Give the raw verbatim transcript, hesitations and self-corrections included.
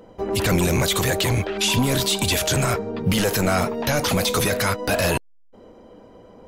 i Kamilem Maćkowiakiem. Śmierć i dziewczyna. Bilety na teatr maćkowiaka kropka pe el.